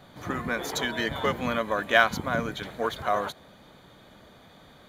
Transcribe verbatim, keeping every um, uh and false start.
improvements to the equivalent of our gas mileage and horsepower.